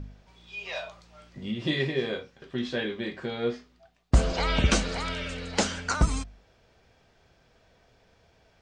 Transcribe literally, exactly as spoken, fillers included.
Yeah. Yeah. Appreciate it, big cuz.